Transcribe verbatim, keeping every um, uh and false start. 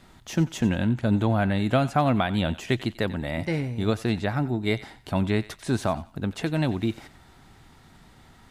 춤추는 변동하는 이런 상황을 많이 연출했기 때문에 네. 이것은 이제 한국의 경제의 특수성, 그다음 최근에 우리